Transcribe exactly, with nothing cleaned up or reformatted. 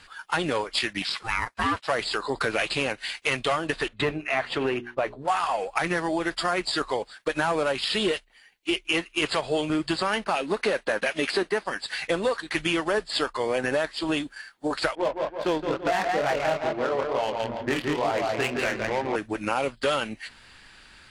I know it should be flat. I try circle because I can. And darned if it didn't actually, like, wow, I never would have tried circle. But now that I see it, It, it, it's a whole new design pod. Look at that. That makes a difference. And look, it could be a red circle, and it actually works out well. So the fact that I have the wherewithal to visualize things I normally would not have done